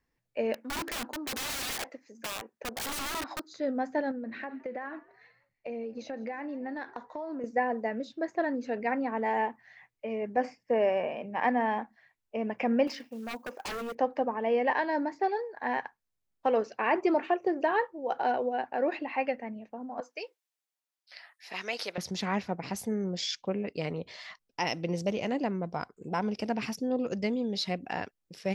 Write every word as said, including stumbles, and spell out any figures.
آآ ممكن أكون باضيّع وقت في الزعل، طَب أنا ليه ما آخُدش مثلًا من حد دعم آآ يشجّعني إن أنا أقاوم الزعل ده، مش مثلًا يشجّعني على آآ بس آه إن أنا آآ ما أكمّلش في الموقف أو يطبطب عليّا، لأ أنا مثلًا آآ خلاص أعدّي مرحلة الزعل وأ وأروح لحاجة تانية، فاهمة قصدي؟ فاهماكِ، بس مش عارفة باحس إن مش كل يعني أ بالنسبة لي أنا لمّا ب باعمل كده باحس إنه اللي قدّامي مش هيبقى فاهم